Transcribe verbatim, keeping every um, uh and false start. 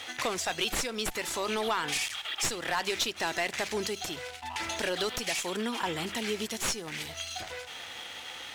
con Fabrizio mister Forno One su radio città aperta punto it. Prodotti da forno a lenta lievitazione.